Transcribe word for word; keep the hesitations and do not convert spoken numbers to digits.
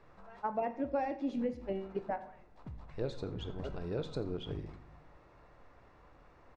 Chyba tylko jakieś wyspy i tak. Jeszcze wyżej, można jeszcze wyżej.